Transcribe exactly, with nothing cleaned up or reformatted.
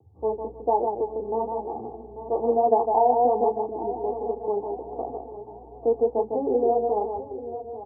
For just about such a moment, but we know that also must be equal to the voice of Christ. This is completely real.